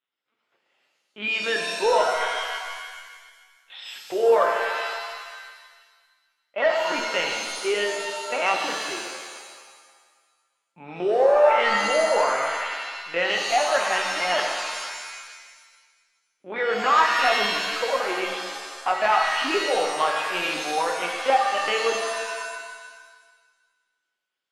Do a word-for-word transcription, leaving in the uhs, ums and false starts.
even books, sports, everything is fantasy. More and more than it ever has been. We're not telling stories about people much anymore, except that they would